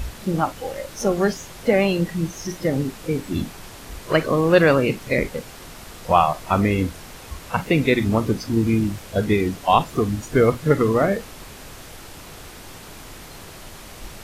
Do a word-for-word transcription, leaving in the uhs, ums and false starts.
enough for it. So we're staying consistently busy. Like, literally, it's very good. Wow. I mean, I think getting one to two leads a day is awesome still, right?